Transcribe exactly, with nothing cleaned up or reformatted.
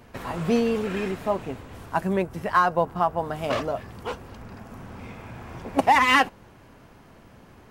If I really, really focus, I can make this eyeball pop on my head. Look.